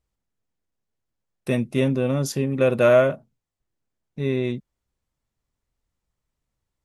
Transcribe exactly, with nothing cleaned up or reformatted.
Te entiendo, ¿no? Sí, la verdad, eh,